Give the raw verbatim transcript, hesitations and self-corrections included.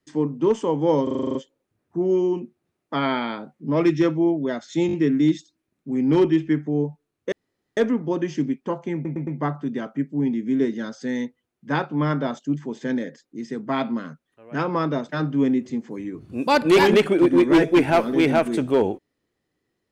for those of us who are knowledgeable, we have seen the list, we know these people. Everybody should be talking back to their people in the village and saying, that man that stood for Senate is a bad man. Right. That man that can't do anything for you. But Nick, Nick we, we, we, we have we have to go.